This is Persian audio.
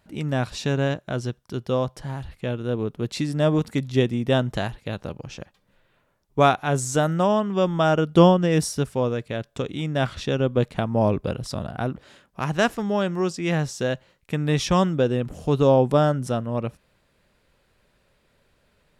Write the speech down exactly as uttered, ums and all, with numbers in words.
این نقشه را از ابتدا طرح کرده بود و چیزی نبود که جدیداً طرح کرده باشه و از زنان و مردان استفاده کرد تا این نقشه را به کمال برسانه. و هدف ما امروز این هسته که نشان بدیم خداوند زنان را